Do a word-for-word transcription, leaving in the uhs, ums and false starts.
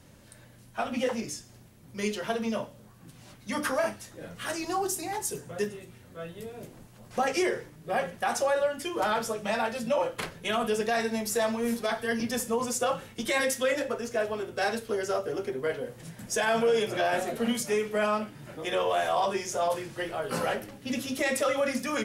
How do we get these? Major, how do we know? You're correct. Yeah. How do you know it's the answer? By, Did, by ear. By ear, right? That's how I learned too. I was like, man, I just know it. You know, there's a guy named Sam Williams back there. He just knows his stuff. He can't explain it, but this guy's one of the baddest players out there. Look at it right there. Sam Williams, guys. He produced Dave Brown. You know, uh, all these all these great artists, right? He, he can't tell you what he's doing.